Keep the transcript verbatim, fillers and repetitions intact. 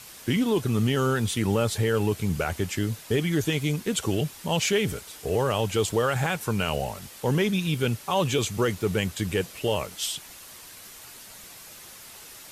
Do you look in the mirror and see less hair looking back at you? Maybe you're thinking, it's cool, I'll shave it. Or I'll just wear a hat from now on. Or maybe even, I'll just break the bank to get plugs.